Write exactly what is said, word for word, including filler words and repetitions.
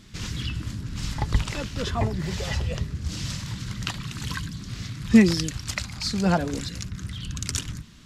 এত শামুক ঢুকে আছে শুধু হারে বলছে